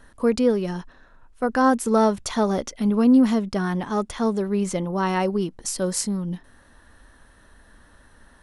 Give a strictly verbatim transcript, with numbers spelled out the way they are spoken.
Cordelia, for God's love tell it, and when you have done, I'll tell the reason why I weep so soon.